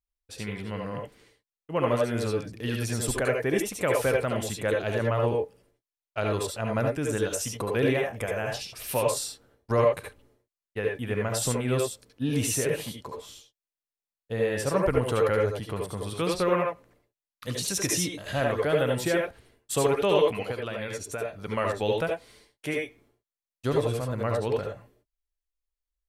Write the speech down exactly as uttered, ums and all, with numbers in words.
sí mismo, ¿no? Y bueno, más bien eso, ellos dicen, su característica oferta musical ha llamado a los amantes de la psicodelia, garage, fuzz, rock y demás sonidos lisérgicos. Eh, se rompe mucho la cabeza aquí con, con sus cosas, pero bueno, el chiste es que sí, ajá, lo acaban de anunciar. Sobre todo, como headliners está The Mars Volta, que yo no soy fan de Mars Volta.